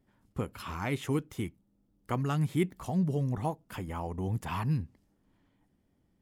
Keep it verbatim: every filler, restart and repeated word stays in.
เพื่อขายชุดที่กำลังฮิตของวงร็อกเขย่าดวงจันทร์